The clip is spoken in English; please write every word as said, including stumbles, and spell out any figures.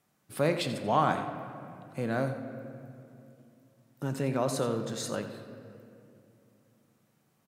Afflictions, why? You know? I think also just like